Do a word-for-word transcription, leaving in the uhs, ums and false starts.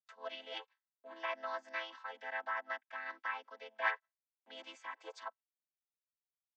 छोरीले उनलाई नजनाई हैदराबादमा काम पाएको देख्दा मेरी साथी छप